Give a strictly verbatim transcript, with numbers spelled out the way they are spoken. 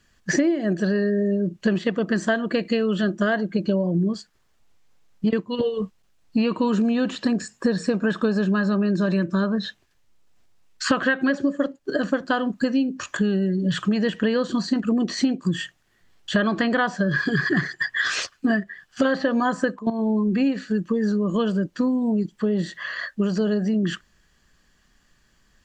Sim, entre. Estamos sempre a pensar no que é que é o jantar e o que é que é o almoço. E eu com, e eu com os miúdos tenho que ter sempre as coisas mais ou menos orientadas. Só que já começo-me a far- a fartar um bocadinho, porque as comidas para eles são sempre muito simples. Já não tem graça. Não é? Faz a massa com bife, depois o arroz de atum e depois os douradinhos